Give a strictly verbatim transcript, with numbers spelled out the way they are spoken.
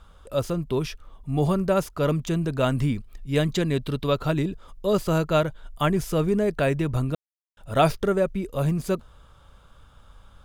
असंतोष मोहनदास करमचंद गांधी यांच्या नेतृत्वाखालील असहकार आणि सविनय कायदेभंगामुळे राष्ट्रव्यापी अहिंसक